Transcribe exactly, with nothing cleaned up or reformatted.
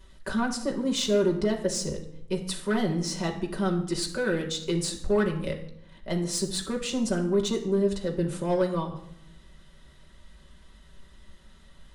constantly showed a deficit, its friends had become discouraged in supporting it, and the subscriptions on which it lived had been falling off.